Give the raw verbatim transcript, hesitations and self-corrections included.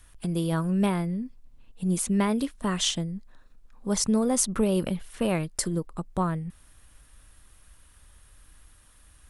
And the young man, in his manly fashion, was no less brave and fair to look upon.